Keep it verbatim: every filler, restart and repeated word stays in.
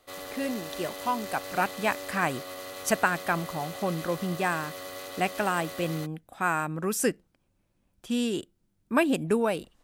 ขึ้นเกี่ยวข้องกับรัฐยะไข่ชะตากรรมของคนโรฮิงญาและกลายเป็นความรู้สึกที่ไม่เห็นด้วย